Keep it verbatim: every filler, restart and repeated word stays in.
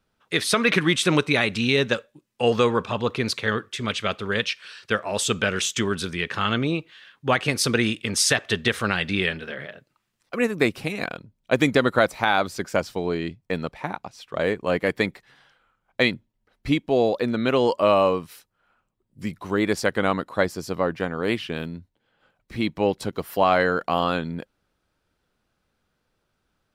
If somebody could reach them with the idea that although Republicans care too much about the rich, they're also better stewards of the economy, why can't somebody incept a different idea into their head? I mean, I think they can. I think Democrats have successfully in the past, right? Like, I think, I mean, people in the middle of the greatest economic crisis of our generation, people took a flyer on